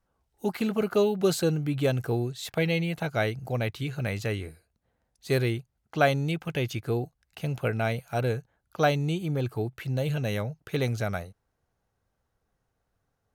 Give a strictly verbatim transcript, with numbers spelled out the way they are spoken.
उखिलफोरखौ बोसोन बिगियानखौ सिफायनायनि थाखाय गनायथि होनाय जायो, जेरै क्लाइन्टनि फोथायथिखौ खेंफोरनाय आरो क्लाइन्टनि इमेलखौ फिन्नाय होनायाव फेलें जानाय।